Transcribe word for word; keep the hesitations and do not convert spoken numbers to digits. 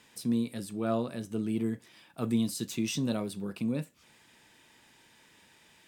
to me as well as the leader of the institution that I was working with.